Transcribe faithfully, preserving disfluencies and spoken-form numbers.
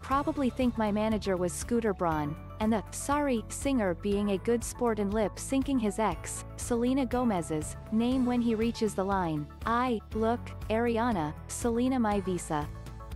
probably think my manager was Scooter Braun, and the sorry singer being a good sport and lip-syncing his ex, Selena Gomez's, name when he reaches the line, I, look, Ariana, Selena my visa.